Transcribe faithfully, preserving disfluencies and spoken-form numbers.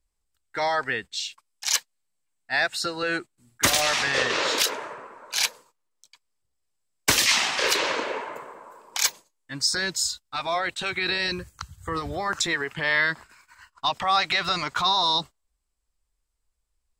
Garbage. Absolute garbage. And since I've already took it in for the warranty repair, I'll probably give them a call